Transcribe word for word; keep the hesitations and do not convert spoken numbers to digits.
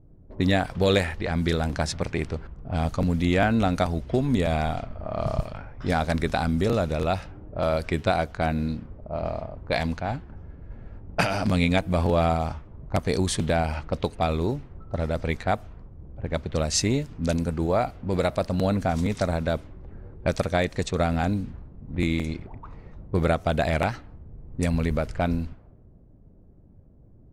Artinya boleh diambil langkah seperti itu. Uh, kemudian langkah hukum ya uh, yang akan kita ambil adalah uh, kita akan uh, ke M K uh, mengingat bahwa K P U sudah ketuk palu terhadap rekap, rekapitulasi, dan kedua beberapa temuan kami terhadap uh, terkait kecurangan di beberapa daerah yang melibatkan